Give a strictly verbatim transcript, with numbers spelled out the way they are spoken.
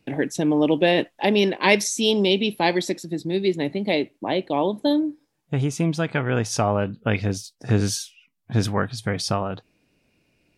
it hurts him a little bit. I mean, I've seen maybe five or six of his movies, and I think I like all of them. Yeah, he seems like a really solid, like his his his work is very solid.